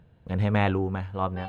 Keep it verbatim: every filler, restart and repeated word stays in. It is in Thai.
งั้นให้แม่รู้ไหมรอบเนี้ย